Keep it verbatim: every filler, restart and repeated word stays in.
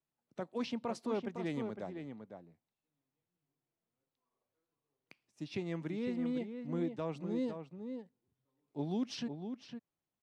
Так очень простое так, очень определение, простое мы, определение дали. мы дали. С течением времени, С течением времени мы должны, должны улучшить, улучшить